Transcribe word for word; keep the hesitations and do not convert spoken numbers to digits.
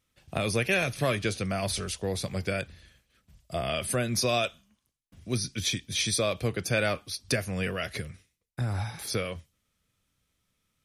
I was like, yeah, it's probably just a mouse or a squirrel or something like that. Uh, friend saw it. Was she? She saw it poke its head out. It was definitely a raccoon. Uh, so